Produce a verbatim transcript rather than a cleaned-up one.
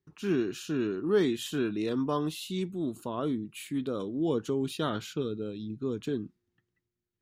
治是瑞士联邦西部法语区的沃州下设的一个镇。